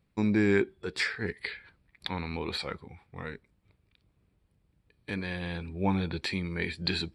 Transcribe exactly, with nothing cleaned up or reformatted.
did a trick on a motorcycle, right? And then one of the teammates disappeared.